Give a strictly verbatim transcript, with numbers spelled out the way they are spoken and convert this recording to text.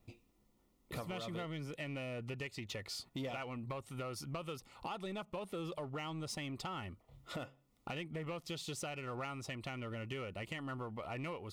cover Smashing Pumpkins and the the Dixie Chicks. Yeah, that one. Both of those. Both those. Oddly enough, both of those around the same time. Huh. I think they both just decided around the same time they were going to do it. I can't remember, but I know it was